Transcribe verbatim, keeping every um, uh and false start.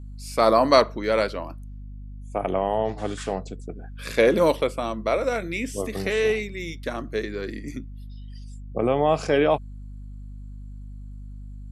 سلام بر پویا رجامند. سلام، حال شما چطوره؟ خیلی مخلصم برادر، نیستی خیلی کم پیدایی. والا ما خیلی